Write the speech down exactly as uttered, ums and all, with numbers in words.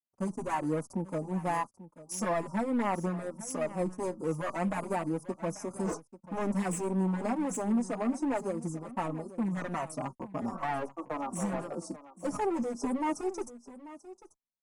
هایی که دریافت میکنیم و سوالهای مردم، سوالهایی که واقعا برای دریافت پاسخش منتظر میمونن، مزاحم شما میشیم اگر اجازه بفرمایید که اینها رو مطرح بکنم. زنده باشید. خانم دکتر، نتایج